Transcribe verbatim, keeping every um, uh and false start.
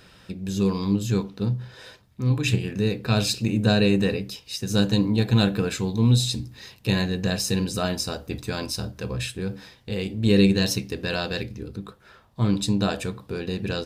Bir zorunluluğumuz yoktu. Bu şekilde karşılıklı idare ederek, işte zaten yakın arkadaş olduğumuz için genelde derslerimiz de aynı saatte bitiyor, aynı saatte başlıyor. Bir yere gidersek de beraber gidiyorduk. Onun için daha çok böyle biraz